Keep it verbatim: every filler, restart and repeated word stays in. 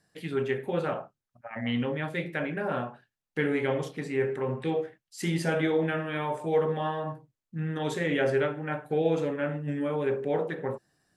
X o Y cosa, a mí no me afecta ni nada, pero digamos que si de pronto sí salió una nueva forma, no sé, de hacer alguna cosa, una- un nuevo deporte, cualquier